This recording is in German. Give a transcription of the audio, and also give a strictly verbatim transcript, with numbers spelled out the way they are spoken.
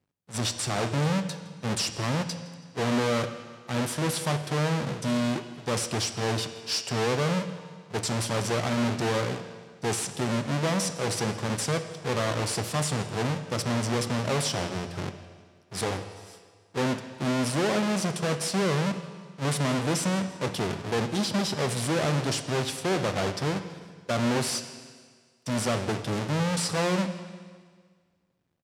sich Zeit nimmt, entspannt, ohne Einflussfaktoren, die das Gespräch stören, beziehungsweise einer der, des Gegenübers aus dem Konzept oder aus der Fassung bringt, dass man sie erstmal ausschalten kann. So. Und in so einer Situation muss man wissen, okay, wenn ich mich auf so ein Gespräch vorbereite, dann muss dieser Begegnungsraum